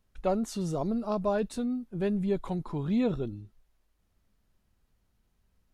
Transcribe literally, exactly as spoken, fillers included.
Dann zusammenarbeiten, wenn wir konkurrieren.